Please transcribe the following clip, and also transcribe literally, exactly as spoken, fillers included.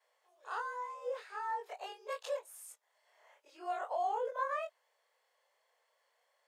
I have a necklace. You are all mine.